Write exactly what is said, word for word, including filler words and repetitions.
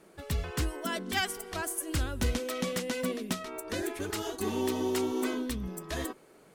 You are just passing away.